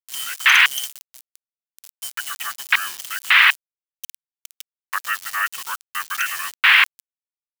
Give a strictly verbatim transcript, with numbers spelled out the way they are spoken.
Aktuell denied to record number eleven.